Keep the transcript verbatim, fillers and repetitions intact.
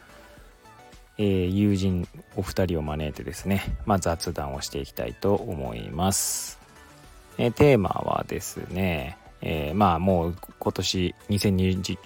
えー、友人お二人を招いてですね、まあ、雑談をしていきたいと思います。えー、テーマはですね、えー、まあもう今年にせんにじゅ